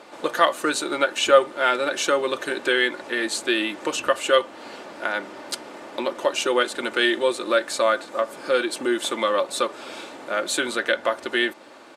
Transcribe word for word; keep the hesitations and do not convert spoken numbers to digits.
Look out for us at the next show. Uh, the next show we're looking at doing is the Bushcraft show. Um, I'm not quite sure where it's going to be. It was at Lakeside. I've heard it's moved somewhere else. So uh, as soon as I get back to being